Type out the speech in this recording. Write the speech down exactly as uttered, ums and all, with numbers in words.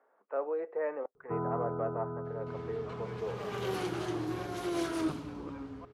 طب وايه تاني ممكن يتعمل بقى تحت كده كافيه وفندق؟